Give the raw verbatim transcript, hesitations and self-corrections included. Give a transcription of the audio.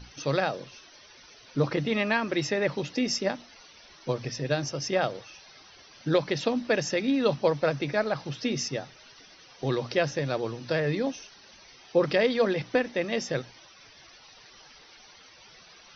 consolados. Los que tienen hambre y sed de justicia, porque serán saciados. Los que son perseguidos por practicar la justicia, o los que hacen la voluntad de Dios, porque a ellos les pertenece el